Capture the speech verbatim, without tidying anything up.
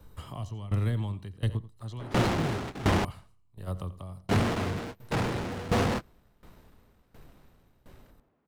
asuvan remontit, ei kun taisi olla ja tota